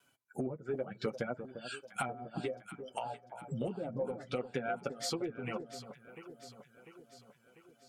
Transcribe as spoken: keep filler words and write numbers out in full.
Hú, hát ez egy remek történet. Uh, ugye a modern orosz történet, a Szovjetunió